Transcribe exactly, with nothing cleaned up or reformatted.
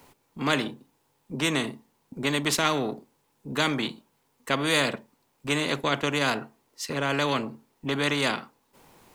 Mali, Guinée, Guinée-Bissau, Gambie, Cap-Vert, Guinée équatoriale, Sierra Leone, Liberia.